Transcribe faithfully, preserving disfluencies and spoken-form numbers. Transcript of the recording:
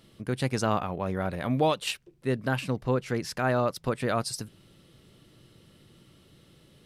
Go check his art out while you're at it. And watch the National Portrait, Sky Arts Portrait Artist of